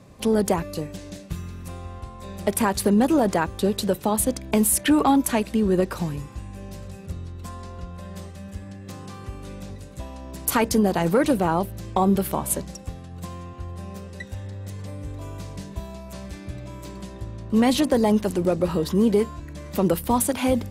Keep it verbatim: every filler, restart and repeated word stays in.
Middle adapter. Attach the middle adapter to the faucet and screw on tightly with a coin. Tighten the diverter valve on the faucet. Measure the length of the rubber hose needed from the faucet head